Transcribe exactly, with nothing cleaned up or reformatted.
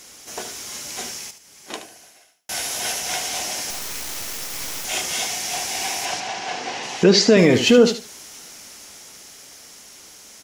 This thing is just